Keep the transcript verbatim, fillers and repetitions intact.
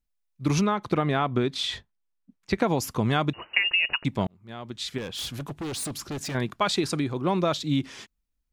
drużyna, która miała być ciekawostką, miała być ekipą, miała być, wiesz, wykupujesz subskrypcję na League Passie i sobie ich oglądasz i